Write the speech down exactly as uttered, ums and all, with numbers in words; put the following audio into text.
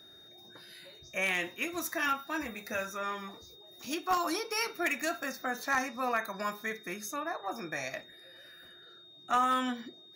And it was kind of funny because um he bowled, he did pretty good for his first try. He bowled like a one fifty, so that wasn't bad. Um,